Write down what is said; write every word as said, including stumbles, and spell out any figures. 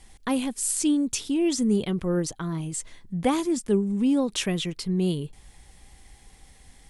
I have seen tears in the Emperor's eyes. That is the real treasure to me.